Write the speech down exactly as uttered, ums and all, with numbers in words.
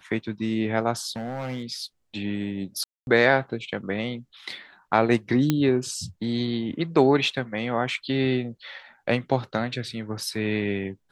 feito de relações, de descobertas também, alegrias e, e dores também. Eu acho que é importante assim você